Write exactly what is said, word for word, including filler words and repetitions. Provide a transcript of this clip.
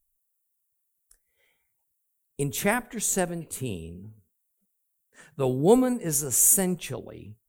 In chapter seventeen, the woman is essentially